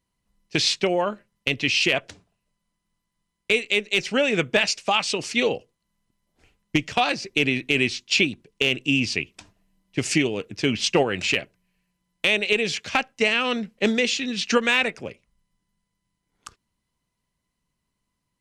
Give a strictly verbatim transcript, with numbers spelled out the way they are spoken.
to store and to ship. It, it, it's really the best fossil fuel because it is it is cheap and easy to fuel to store and ship, and it has cut down emissions dramatically.